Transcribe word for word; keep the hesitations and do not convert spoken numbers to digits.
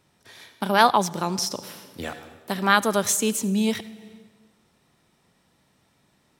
Maar wel als brandstof. Ja. Naarmate er steeds meer